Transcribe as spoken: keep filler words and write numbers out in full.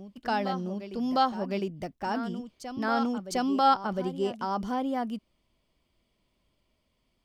ಕಾಳನ್ನು ತುಂಬಾ ಹೊಗಳಿದ್ದಕ್ಕಾಗಿ ನಾನು ಚಂಬಾ ಅವರಿಗೆ ಆಭಾರಿಯಾಗಿ